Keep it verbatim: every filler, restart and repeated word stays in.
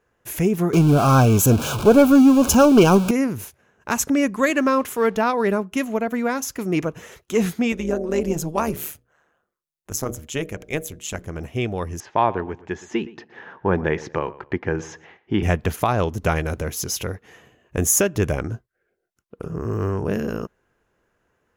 favor in your eyes, and whatever you will tell me, I'll give. Ask me a great amount for a dowry, and I'll give whatever you ask of me, but give me the young lady as a wife." The sons of Jacob answered Shechem and Hamor his father with deceit when they spoke, because he had defiled Dinah their sister, and said to them, uh, well,